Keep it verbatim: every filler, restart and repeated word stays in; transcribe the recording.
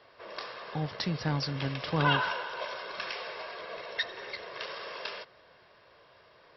of two thousand twelve.